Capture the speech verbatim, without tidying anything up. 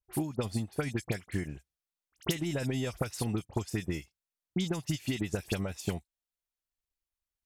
ou dans une feuille de calcul. Quelle est la meilleure façon de procéder? Identifiez les affirmations.